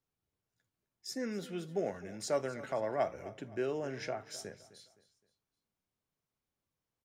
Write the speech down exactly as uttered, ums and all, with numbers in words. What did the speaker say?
Sims was born in southern Colorado to Bill and Jacques Sims.